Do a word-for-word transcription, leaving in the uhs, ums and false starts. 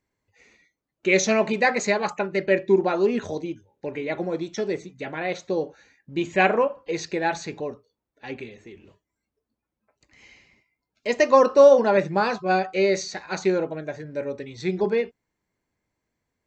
Que eso no quita que sea bastante perturbador y jodido. Porque ya como he dicho, decir, llamar a esto bizarro es quedarse corto. Hay que decirlo. Este corto, una vez más, va, es, ha sido de recomendación de Rotten y Síncope.